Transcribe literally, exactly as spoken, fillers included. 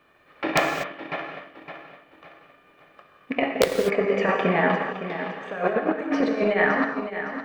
Yeah, this we could attack you now. So what I'm going to do now, now